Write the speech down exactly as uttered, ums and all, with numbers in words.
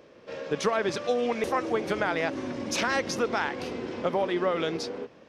The driver's all front wing for Malia, tags the back of Ollie Rowland.